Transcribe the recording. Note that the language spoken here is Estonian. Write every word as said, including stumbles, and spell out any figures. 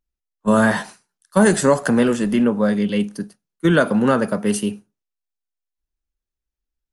Oeh, kahjuks rohkem elusaid linnupoegi ei leitud, küll aga munadega pesi.